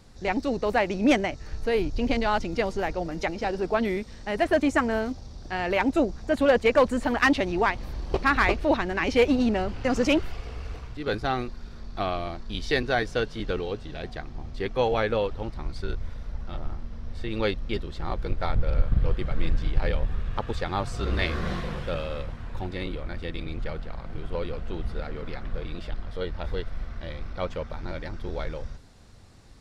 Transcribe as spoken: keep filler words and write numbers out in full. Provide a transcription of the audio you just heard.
梁柱都在里面呢。所以今天就要请建筑师来跟我们讲一下，就是关于呃在设计上呢，呃梁柱这除了结构支撑的安全以外，它还富含了哪一些意义呢？建筑师请。基本上，呃以现在设计的逻辑来讲，哈，结构外露通常是呃是因为业主想要更大的楼地板面积，还有他不想要室内的空间有那些零零角角啊，比如说有柱子啊、有梁的影响啊，所以他会诶、欸、要求把那个梁柱外露。